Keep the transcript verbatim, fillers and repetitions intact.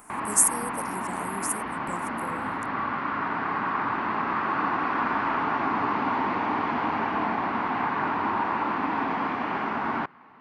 They say that he values it above gold.